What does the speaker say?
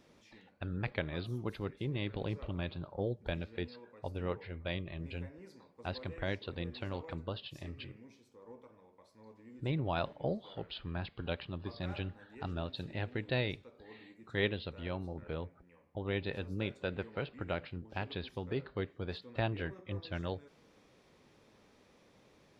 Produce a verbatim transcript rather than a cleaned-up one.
A mechanism which would enable implementing all benefits of the rotary vane engine as compared to the internal combustion engine. Meanwhile, all hopes for mass production of this engine are melting every day. Creators of Yomobile already admit that the first production batches will be equipped with a standard internal